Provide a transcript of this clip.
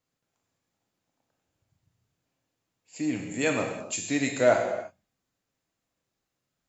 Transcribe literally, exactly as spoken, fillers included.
фильм веном четыре ка